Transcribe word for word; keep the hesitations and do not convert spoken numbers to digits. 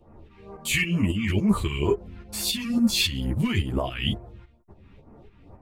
军民融合，兴起未来。